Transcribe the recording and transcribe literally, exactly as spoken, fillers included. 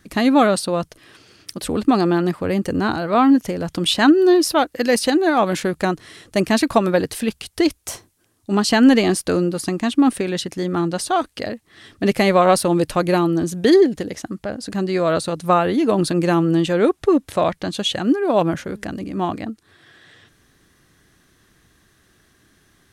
Det kan ju vara så att otroligt många människor är inte närvarande till att de känner, svart, eller känner avundsjukan. Den kanske kommer väldigt flyktigt. Och man känner det en stund och sen kanske man fyller sitt liv med andra saker. Men det kan ju vara så om vi tar grannens bil till exempel. Så kan det ju vara så att varje gång som grannen kör upp på uppfarten så känner du avundsjukan i magen.